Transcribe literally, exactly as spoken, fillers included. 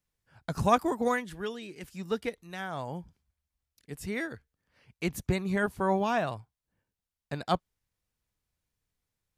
A Clockwork Orange, really, if you look at now, it's here. It's been here for a while. An up